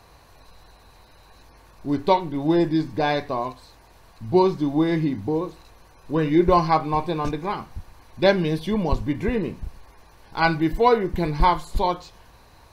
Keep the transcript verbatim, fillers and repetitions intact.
we talk the way this guy talks, boast the way he boasts, when you don't have nothing on the ground. That means you must be dreaming. And before you can have such